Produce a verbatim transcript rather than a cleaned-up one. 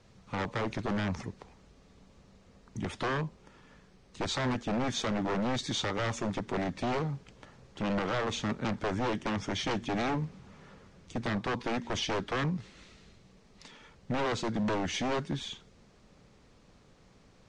αγαπάει και τον άνθρωπο. Γι' αυτό και σαν να κινήθησαν οι γονείς της αγάθων και πολιτεία, τον μεγάλωσαν εν παιδεία και ανθουσία Κυρίου, και ήταν τότε είκοσι ετών, μοίρασε την περιουσία της